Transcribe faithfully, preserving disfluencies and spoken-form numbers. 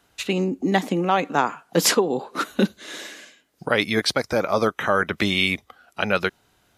actually nothing like that at all. Right. You expect that other car to be another